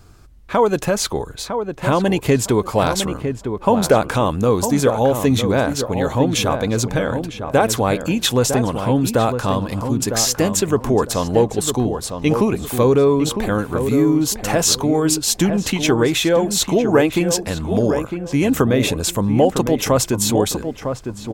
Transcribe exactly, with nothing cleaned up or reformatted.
How are the test scores? How, are the test How many kids do a classroom? Homes dot com knows these are all things you ask when you're home shopping as a parent. That's why each listing on Homes dot com includes extensive reports on local schools, including photos, parent reviews, test scores, student-teacher ratio, school rankings, and more. The information is from multiple trusted sources.